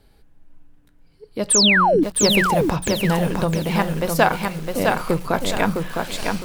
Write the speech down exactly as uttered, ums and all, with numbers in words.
Jag tror hon, jag, tror jag fick det där pappret när de gjorde hembesök, hembesök sjuksköterskan. sjuksköterskan.